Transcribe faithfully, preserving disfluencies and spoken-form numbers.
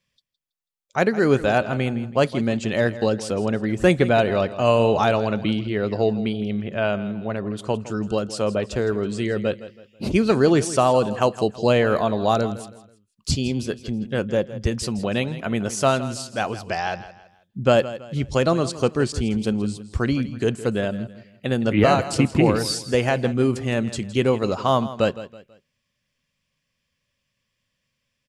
I'd agree with that. I mean, like you mentioned, Eric Bledsoe, whenever you think about it, you're like, oh, I don't want to be here. The whole meme, um, whenever it was called Drew Bledsoe by Terry Rozier. But he was a really solid and helpful player on a lot of teams that can uh, that did some winning. I mean, the Suns, that was bad. But he played on those Clippers teams and was pretty good for them. And then the yeah, Bucks, of course, they had to move him to get over the hump. But